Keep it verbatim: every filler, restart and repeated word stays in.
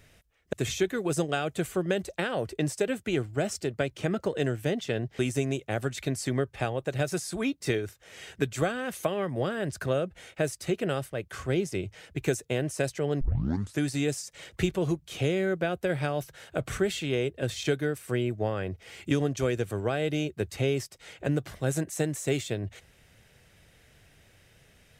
The sugar was allowed to ferment out instead of be arrested by chemical intervention, pleasing the average consumer palate that has a sweet tooth. The Dry Farm Wines Club has taken off like crazy because ancestral enthusiasts, people who care about their health, appreciate a sugar-free wine. You'll enjoy the variety, the taste, and the pleasant sensation.